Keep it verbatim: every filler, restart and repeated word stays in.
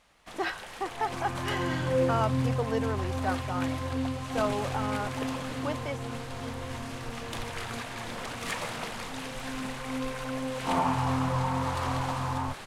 uh, people literally stopped dying. So uh, with this...